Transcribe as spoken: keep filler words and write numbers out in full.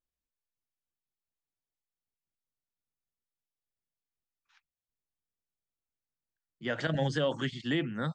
Ja klar, man muss ja auch richtig leben, ne?